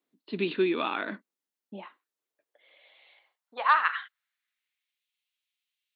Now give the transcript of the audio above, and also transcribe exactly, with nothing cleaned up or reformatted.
to be who you are. Yeah. Yeah.